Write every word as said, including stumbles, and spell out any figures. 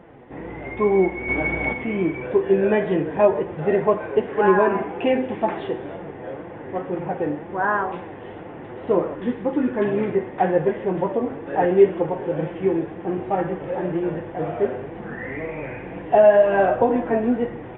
to see, to imagine how it's very hot. If anyone cares to touch it, what will happen? Wow. So this bottle you can use it as a perfume bottle. I need to put the perfume inside it and use it as a tip. Uh, or you can use it